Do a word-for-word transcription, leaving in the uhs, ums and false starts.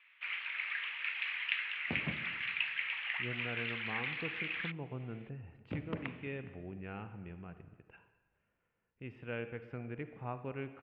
옛날에는 마음껏 실컷 먹었는데 지금 이게 뭐냐 하며 말입니다. 이스라엘 백성들이 과거를